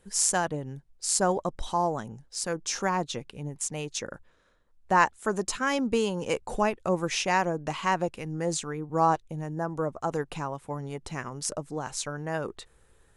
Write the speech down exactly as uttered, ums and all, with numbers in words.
sudden, so appalling, so tragic in its nature, that for the time being it quite overshadowed the havoc and misery wrought in a number of other California towns of lesser note.